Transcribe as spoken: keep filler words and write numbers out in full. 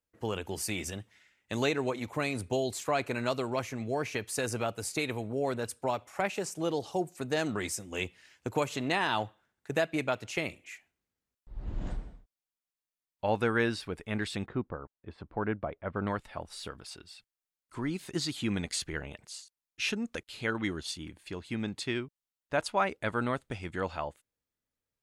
political season. And later, what Ukraine's bold strike on another Russian warship says about the state of a war that's brought precious little hope for them recently. The question now, could that be about to change? All There Is with Anderson Cooper is supported by Evernorth Health Services. Grief is a human experience. Shouldn't the care we receive feel human too? That's why Evernorth Behavioral Health